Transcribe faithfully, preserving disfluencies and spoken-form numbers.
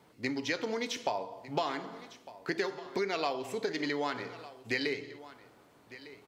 din bugetul municipal bani câte până la o sută de milioane de lei